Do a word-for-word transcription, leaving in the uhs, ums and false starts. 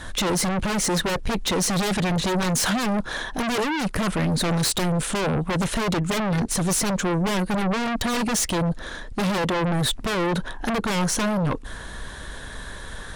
choosing places where pictures had evidently once hung, and the only coverings on the stone floor were the faded remnants of a central rug and a worn tiger skin, the head almost bald, and a glass eye.